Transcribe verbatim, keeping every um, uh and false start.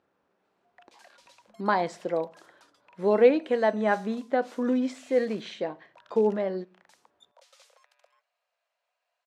Maestro, vorrei che la mia vita fluisse liscia come il